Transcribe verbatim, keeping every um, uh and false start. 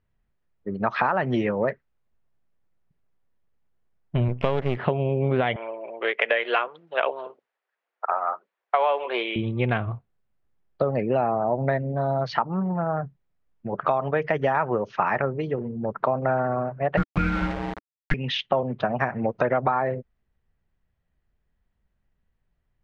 vì nó khá là nhiều ấy. Ừ, tôi thì không dành về cái đấy lắm. Ông à, theo ông thì như nào? Tôi nghĩ là ông nên uh, sắm uh, một con với cái giá vừa phải thôi, ví dụ một con uh, ét ét Kingston chẳng hạn, một terabyte.